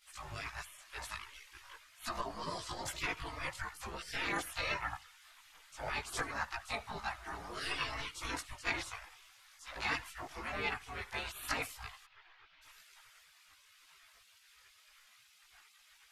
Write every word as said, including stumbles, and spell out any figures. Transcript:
So like this, it's like, so the little holes can't go in from, so it's here standard. So make sure that the people that really need transportation to get from point A to point B safely.